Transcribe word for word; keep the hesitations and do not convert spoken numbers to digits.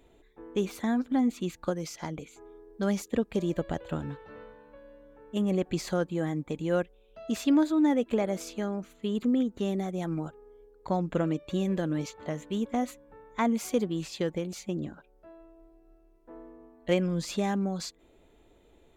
de San Francisco de Sales, nuestro querido patrono. En el episodio anterior hicimos una declaración firme y llena de amor, comprometiendo nuestras vidas al servicio del Señor. Renunciamos